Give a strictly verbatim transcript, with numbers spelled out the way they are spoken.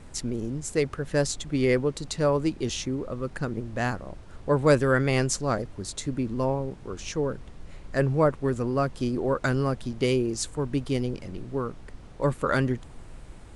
It means they profess to be able to tell the issue of a coming battle, or whether a man's life was to be long or short, and what were the lucky or unlucky days for beginning any work, or for undertaking